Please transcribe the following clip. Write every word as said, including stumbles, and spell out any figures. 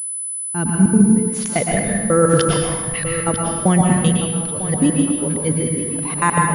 Uh, movements that converge on one name. The big problem is a pattern